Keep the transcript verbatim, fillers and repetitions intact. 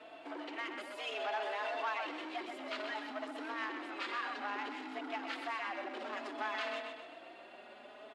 Not to see, but I'm not white. Yes, they left with a smile, 'cause I'm hot, right? Think outside and I'm hot, right?